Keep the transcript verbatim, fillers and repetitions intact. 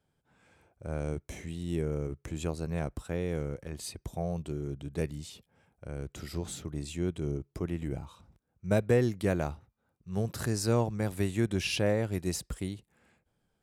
Euh, puis euh, plusieurs années après, euh, elle s'éprend de, de Dali, euh, toujours sous les yeux de Paul Éluard. Ma belle Gala, mon trésor merveilleux de chair et d'esprit,